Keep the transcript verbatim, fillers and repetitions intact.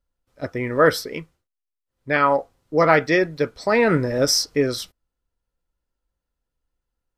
at the university. Now, what I did to plan this is